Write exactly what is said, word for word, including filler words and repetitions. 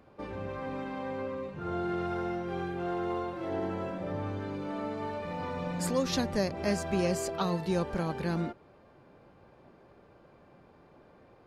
Slušate S B S audio program.